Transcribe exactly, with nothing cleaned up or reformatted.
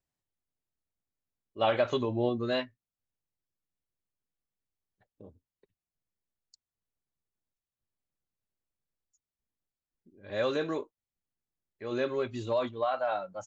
Larga todo mundo, né? É, eu lembro, eu lembro um episódio lá da, da